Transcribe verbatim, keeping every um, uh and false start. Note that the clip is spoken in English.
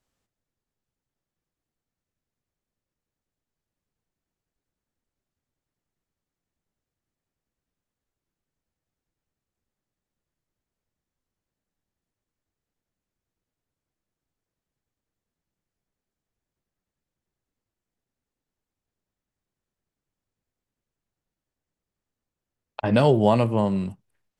I know one of them.